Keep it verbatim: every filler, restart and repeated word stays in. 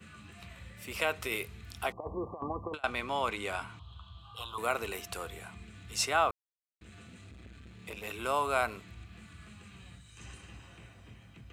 Fíjate, acá se usa mucho la memoria en lugar de la historia. Y se habla. El eslogan